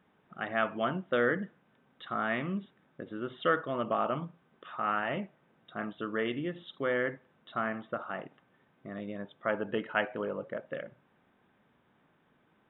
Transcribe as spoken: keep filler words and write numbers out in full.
I have one third times, this is a circle on the bottom, pi times the radius squared times the height. And again, it's probably the big height the way to look at there.